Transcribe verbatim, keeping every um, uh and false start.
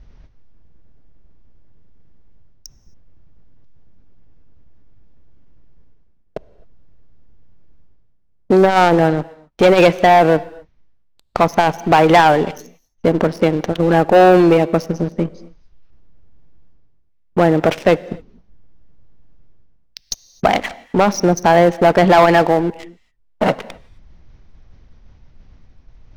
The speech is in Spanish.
No, no, no. Tiene que ser cosas bailables, cien por ciento. Alguna cumbia, cosas así. Bueno, perfecto. Bueno, vos no sabés lo que es la buena cumbia.